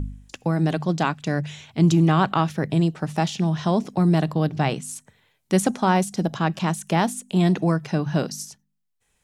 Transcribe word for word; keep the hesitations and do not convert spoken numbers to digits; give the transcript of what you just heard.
or a medical doctor and do not offer any professional health or medical advice. This applies to the podcast guests and or co-hosts.